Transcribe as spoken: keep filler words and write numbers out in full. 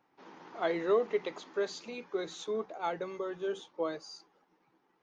I wrote it expressly to suit Adamberger's voice.